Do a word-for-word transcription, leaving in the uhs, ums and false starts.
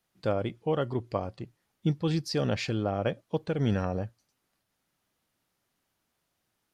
solitari o raggruppati, in posizione ascellare o terminale.